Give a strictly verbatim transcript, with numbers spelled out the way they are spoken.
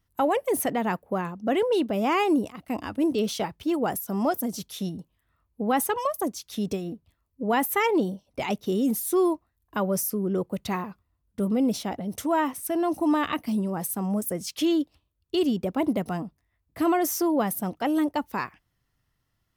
A wannan sadara kuwa bari mu yi bayani akan abin da ya shafi wasan motsa jiki. Wasan motsa jiki dai wasa ne da ake yin su a wasu lokuta domin nishaɗantuwa, sannan kuma akan yi wasan motsa jiki iri daban-daban kamar su wasan ƙwallon ƙafa.